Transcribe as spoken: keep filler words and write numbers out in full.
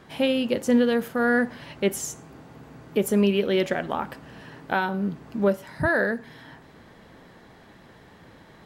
hay gets into their fur, it's it's immediately a dreadlock. Um, with her,